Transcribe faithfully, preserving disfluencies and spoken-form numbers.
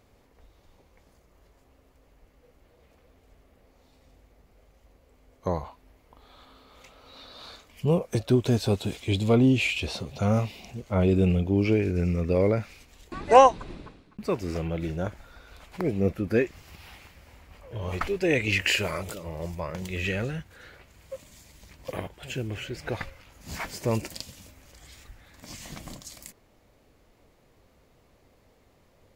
O. No i tutaj co, tu jakieś dwa liście są, tak? A jeden na górze, jeden na dole. No! Co to za malina? No tutaj... O, i tutaj jakiś krzak. O, bangie ziele. O, trzeba wszystko stąd